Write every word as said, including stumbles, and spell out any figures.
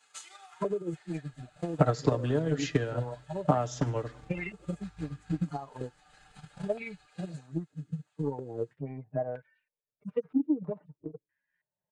Расслабляющая асмр.